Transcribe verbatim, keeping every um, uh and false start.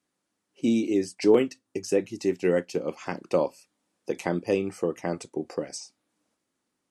He is joint executive director of Hacked Off, the campaign for accountable press.